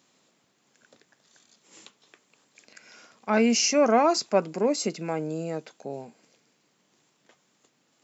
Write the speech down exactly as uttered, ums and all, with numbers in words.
а еще раз подбросить монетку